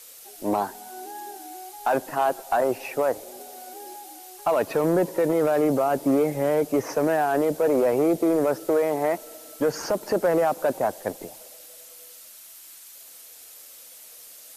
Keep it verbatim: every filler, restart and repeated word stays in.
मान अर्थात ऐश्वर्य। अब अचंभित करने वाली बात यह है कि समय आने पर यही तीन वस्तुएं हैं जो सबसे पहले आपका त्याग करती है।